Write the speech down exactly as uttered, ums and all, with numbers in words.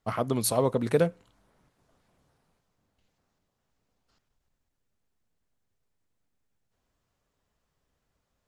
مع حد من صحابك قبل كده؟